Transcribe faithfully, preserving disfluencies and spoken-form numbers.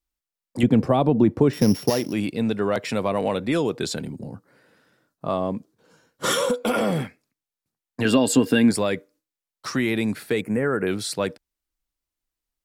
you can probably push him slightly in the direction of, I don't want to deal with this anymore. Um, there's also things like creating fake narratives, like